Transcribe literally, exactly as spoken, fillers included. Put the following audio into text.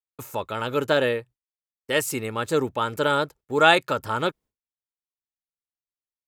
फकाणां करता रे. त्या सिनेमाच्या रुपांतरांत पुराय कथानक